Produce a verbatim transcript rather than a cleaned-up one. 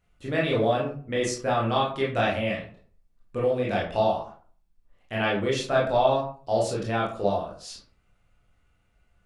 To many a one mayst thou not give thy hand, but only thy paw, and I wish thy paw also to have claws.